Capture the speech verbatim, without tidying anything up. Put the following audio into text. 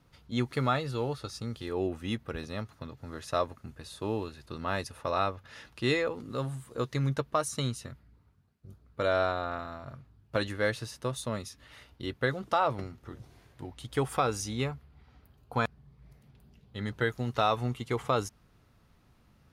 E o que mais ouço, assim, que eu ouvi, por exemplo, quando eu conversava com pessoas e tudo mais, eu falava... Porque eu, eu, eu tenho muita paciência para para diversas situações. E perguntavam por, o que, que eu fazia com ela. E me perguntavam o que, que eu fazia